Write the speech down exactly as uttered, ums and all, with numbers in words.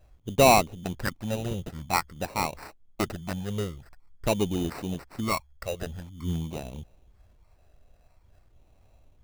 The dog had been kept in a lean to the back of the house. It had been removed, probably as soon as Tulip called in his goon gang.